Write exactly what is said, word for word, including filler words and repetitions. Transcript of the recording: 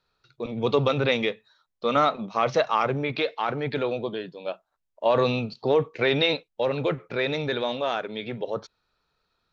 उन वो तो बंद रहेंगे। तो ना बाहर से आर्मी के आर्मी के लोगों को भेज दूंगा, और उनको ट्रेनिंग और उनको ट्रेनिंग दिलवाऊंगा आर्मी की बहुत।